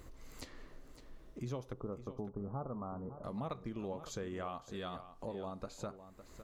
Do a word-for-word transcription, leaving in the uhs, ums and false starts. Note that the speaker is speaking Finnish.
Isosta kylästä tultiin Härmään Martin luokse ja, ja ollaan tässä